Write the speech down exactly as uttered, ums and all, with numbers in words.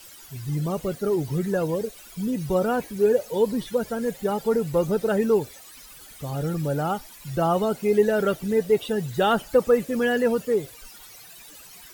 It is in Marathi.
विमापत्र उघडल्यावर मी बराच वेळ अविश्वासाने त्याकडे बघत राहिलो, कारण मला दावा केलेल्या रकमेपेक्षा जास्त पैसे मिळाले होते.